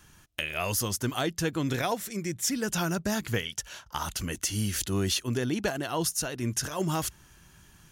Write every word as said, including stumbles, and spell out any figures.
Raus aus dem Alltag und rauf in die Zillertaler Bergwelt. Atme tief durch und erlebe eine Auszeit in traumhaft